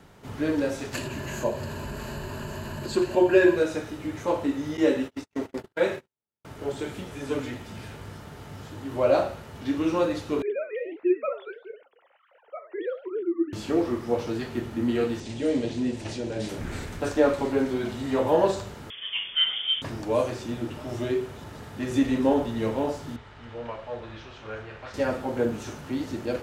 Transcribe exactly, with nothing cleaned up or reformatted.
problème d'incertitude forte. Ce problème d'incertitude forte est lié à des questions concrètes. On se fixe des objectifs. On se dit, voilà, j'ai besoin d'explorer la réalité par l'évolution. Je vais pouvoir choisir les meilleures décisions, imaginer des décisions d'avenir. Parce qu'il y a un problème d'ignorance, pouvoir essayer de trouver des éléments d'ignorance qui, qui vont m'apprendre des choses sur l'avenir. Parce qu'il y a un problème de surprise, et bien